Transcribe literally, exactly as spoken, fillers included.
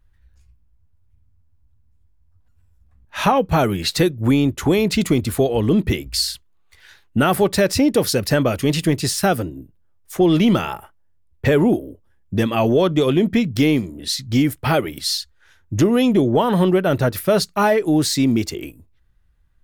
How Paris take win twenty twenty-four Olympics. Now for thirteenth of September twenty twenty-seven, for Lima, Peru, them award the Olympic Games give Paris during the one hundred thirty-first I O C meeting.